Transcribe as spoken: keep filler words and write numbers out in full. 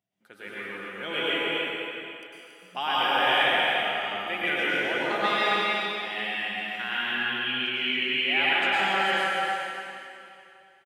Because they were really. By the way, I think there's more coming. And can you be out?